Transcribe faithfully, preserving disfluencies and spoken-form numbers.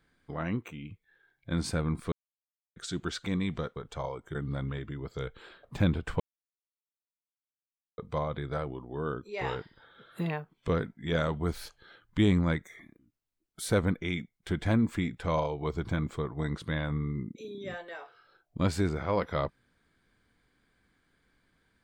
lanky and seven foot super skinny, but, but tall, and then maybe with a ten to twelve body that would work. Yeah. But, yeah. But yeah, with being like seven, eight to ten feet tall with a ten foot wingspan. Yeah, no. Unless he's a helicopter.